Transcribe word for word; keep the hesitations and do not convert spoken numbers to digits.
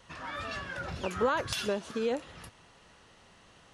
A blacksmith here.